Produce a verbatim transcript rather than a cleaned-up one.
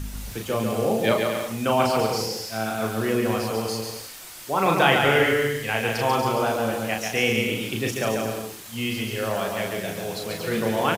for John Moore. Yep. Yep. Nice horse, uh, a really nice horse. One on debut, you know, the times and all that were outstanding. You can just tell using your eyes how good that horse went through the line.